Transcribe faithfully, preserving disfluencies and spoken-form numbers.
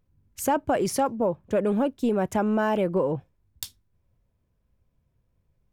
sappo e soɓɓo to ɗum hokkima tammare go'o.